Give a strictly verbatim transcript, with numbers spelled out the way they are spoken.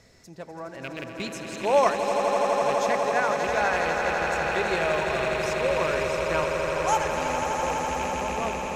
Some Temple Run, and I'm going to beat some scores. I checked it out. You guys making some video of scores. Now, a lot of you